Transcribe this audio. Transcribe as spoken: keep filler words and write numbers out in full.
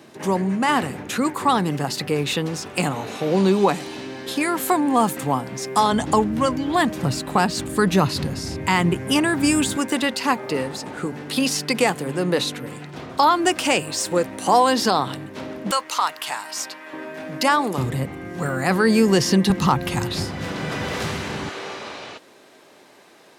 Dramatic true crime investigations in a whole new way. Hear from loved ones on a relentless quest for justice and interviews with the detectives who piece together the mystery. On the Case with Paul Azan, the podcast. Download it wherever you listen to podcasts.